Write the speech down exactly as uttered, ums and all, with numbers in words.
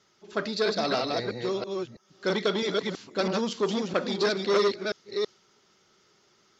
फटीचर ख्याल आता है, जो कभी कभी कंजूस को भी फटीचर के